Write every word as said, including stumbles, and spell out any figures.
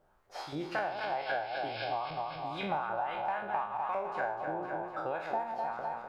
其站台的顶房以马来甘榜高脚屋和砖墙